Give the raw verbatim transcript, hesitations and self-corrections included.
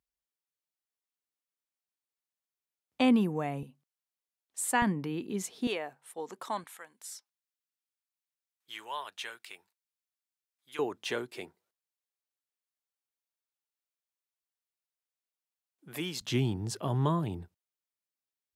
Anyway, Sandy is here for the conference. You are joking. You're joking. These jeans are mine.